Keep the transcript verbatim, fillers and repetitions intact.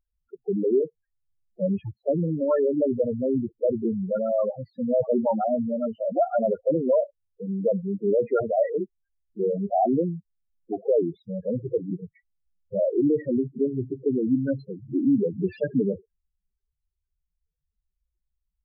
في الكليه، فمش هتستنى ان هو يقول لك ده انا زي بتترجم، ده انا بحس ان هو طالبه معايا ان انا مش لا انا بتكلم هو بجد انت دلوقتي واحد عاقل ومتعلم وكويس ما كانش ترجمتك، فايه اللي يخليك تروح لفكره تجيب نفسك بايدك بالشكل ده؟